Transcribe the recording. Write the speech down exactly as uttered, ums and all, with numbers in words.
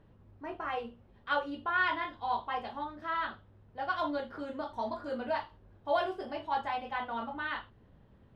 ไม่ไปเอาอีป้านั่นออกไปจากห้องข้างๆแล้วก็เอาเงินคืนของเมื่อคืนมาด้วยเพราะว่ารู้สึกไม่พอใจในการนอนมากๆ